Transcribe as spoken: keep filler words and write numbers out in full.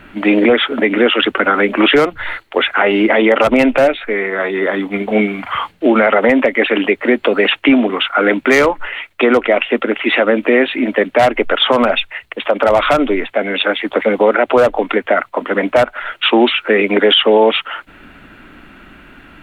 de ingresos, de ingresos y para la inclusión, pues hay hay herramientas, eh, hay, hay un, un, una herramienta que es el decreto de estímulos al empleo, que lo que hace precisamente es intentar que personas que están trabajando y están en esa situación de pobreza puedan completar, complementar sus eh, ingresos